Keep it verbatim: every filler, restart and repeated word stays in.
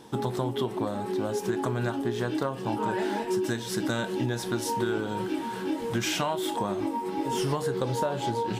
De temps en tour, quoi. Tu vois, c'était comme un arpégiateur, donc c'était c'était une espèce de, de chance, quoi. Souvent c'est comme ça, je,